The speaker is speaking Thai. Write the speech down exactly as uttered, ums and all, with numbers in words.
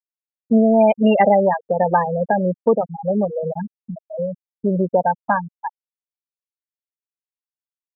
มีมีอะไรอยากจะระบายไหมตอนนี้พูดออกมาได้หมดเลยนะยินดีจะรับฟังค่ะ